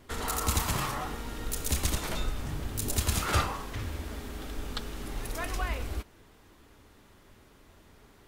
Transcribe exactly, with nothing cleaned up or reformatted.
Right away.